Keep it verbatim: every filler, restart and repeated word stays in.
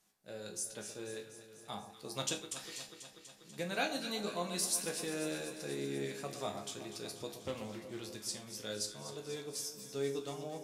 e, strefy A. To znaczy, generalnie do niego on jest w strefie tej H dwa, czyli to jest pod pełną jurysdykcją izraelską, ale do jego, do jego domu